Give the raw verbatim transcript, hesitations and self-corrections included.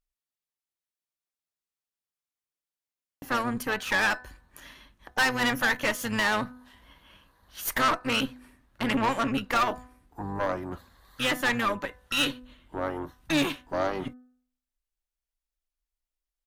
I fell into a trap. I went in for a kiss and now he's got me and he won't let me go. Ryan. Yes, I know, but... Ryan. Ryan.